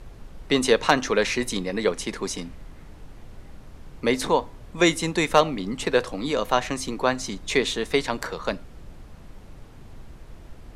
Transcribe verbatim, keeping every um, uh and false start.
并且判处了十几年的有期徒刑。没错，未经对方明确的同意而发生性关系，确实非常可恨。